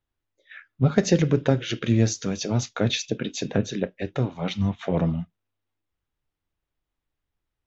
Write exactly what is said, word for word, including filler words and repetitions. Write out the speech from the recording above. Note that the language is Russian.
Мы хотели бы также приветствовать Вас в качестве Председателя этого важного форума.